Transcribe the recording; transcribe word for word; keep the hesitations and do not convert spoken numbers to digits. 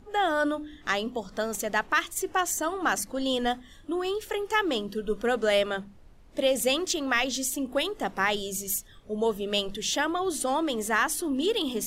dando a importância da participação masculina no enfrentamento do problema. Presente em mais de cinquenta países, o movimento chama os homens a assumirem responsabilidade